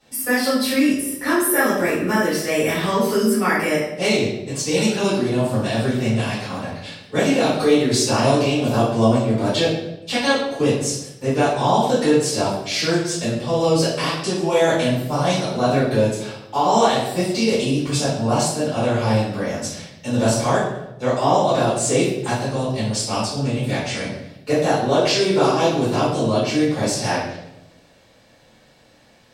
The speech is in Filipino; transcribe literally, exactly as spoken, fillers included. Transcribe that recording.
Special treats. Come celebrate Mother's Day at Whole Foods Market. Hey, it's Danny Pellegrino from Everything Iconic. Ready to upgrade your style game without blowing your budget? Check out Quince. They've got all the good stuff, shirts and polos, activewear, and fine leather goods, all at fifty to eighty percent less than other high-end brands. And the best part? They're all about safe, ethical, and responsible manufacturing. Get that luxury vibe without the luxury price tag.